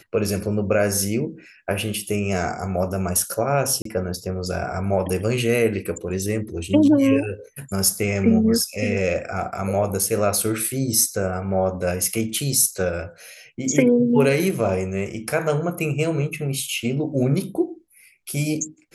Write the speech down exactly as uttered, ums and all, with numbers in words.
Por exemplo, no Brasil, a gente tem a, a moda mais clássica, nós temos a, a moda evangélica, por exemplo, hoje em dia, Uhum. nós temos Isso. é, a, a moda, sei lá, surfista, a moda skatista, e, e por Sim. aí vai, né? E cada uma tem realmente um estilo único que